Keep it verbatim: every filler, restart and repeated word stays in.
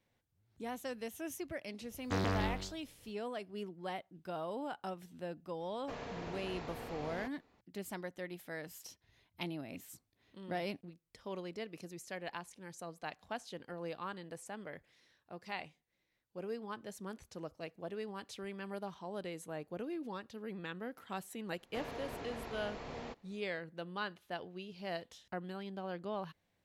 Yeah, so this was super interesting because I actually feel like we let go of the goal way before December thirty-first anyways, mm, right? We totally did, because we started asking ourselves that question early on in December. Okay, what do we want this month to look like? What do we want to remember the holidays like? What do we want to remember crossing? Like, if this is the year, the month that we hit our million dollar goal,